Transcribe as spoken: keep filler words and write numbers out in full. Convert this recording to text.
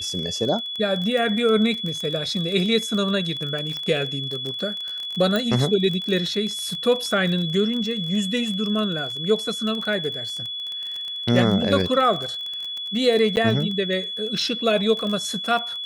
mesela? Ya diğer bir örnek mesela şimdi ehliyet sınavına girdim ben ilk geldiğimde burada. Bana ilk Hı hı. söyledikleri şey stop sign'ını görünce yüzde yüz durman lazım. Yoksa sınavı kaybedersin. Yani Hı, burada evet. kuraldır. Bir yere Hı hı. geldiğinde ve ışıklar yok ama stop